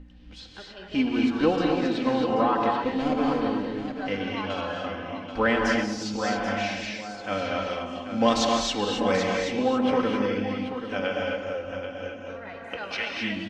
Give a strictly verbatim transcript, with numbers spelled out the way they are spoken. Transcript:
He was building his own rocket, but not a uh, Branson slash uh, Musk sort of way, more sort of a uh, janky